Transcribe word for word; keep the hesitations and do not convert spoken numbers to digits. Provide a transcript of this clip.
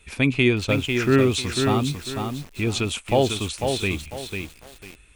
You think he is as true as the sun, he is as false as the sea.